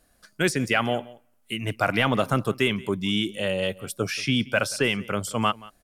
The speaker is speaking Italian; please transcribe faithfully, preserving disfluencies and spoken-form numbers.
Noi sentiamo e ne parliamo da tanto tempo di eh, questo sci per sempre, insomma